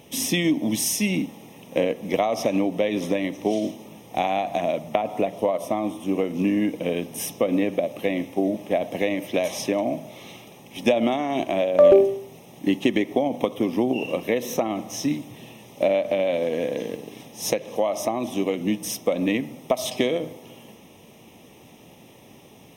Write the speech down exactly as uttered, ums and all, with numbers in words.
Si aussi, euh, grâce à nos baisses d'impôts, à, à battre la croissance du revenu euh, disponible après impôt puis après inflation, évidemment, euh, les Québécois n'ont pas toujours ressenti euh, euh, cette croissance du revenu disponible parce que